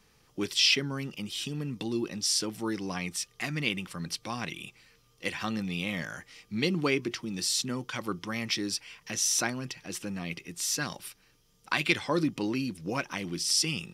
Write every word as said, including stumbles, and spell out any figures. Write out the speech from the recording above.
with shimmering inhuman blue and silvery lights emanating from its body. It hung in the air, midway between the snow-covered branches, as silent as the night itself. I could hardly believe what I was seeing.